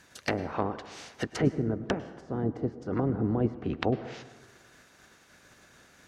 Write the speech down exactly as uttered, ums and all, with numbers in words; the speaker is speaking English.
Earhart had taken the best scientists among her mice people